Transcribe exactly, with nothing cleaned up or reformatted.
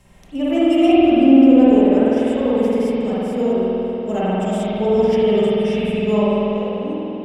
Il rendimento di un giocatore quando ci sono queste situazioni, ora non so se conosce nello specifico